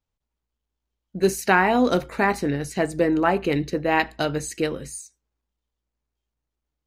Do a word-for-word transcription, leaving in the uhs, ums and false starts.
The style of Cratinus has been likened to that of Aeschylus.